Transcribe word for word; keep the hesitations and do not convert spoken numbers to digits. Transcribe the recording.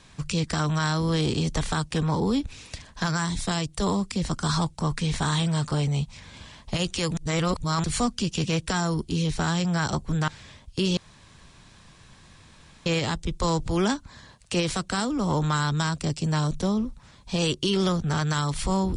o ke ka ngā ue i ta whake mo ui, hanga whai tō ke whakahoko ke whahenga koe ni. Hei ke neiro ngā tu whoki ke ke kau i he whahenga o kuna i he api pōpula, ke whakaulo o mā mā ke ki nāo tōlu, hei ilo nā nāo fōu